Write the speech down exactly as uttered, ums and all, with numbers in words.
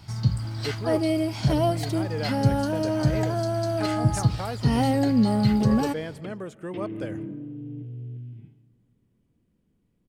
I didn't have to pass. I remember my... The band's members grew up there.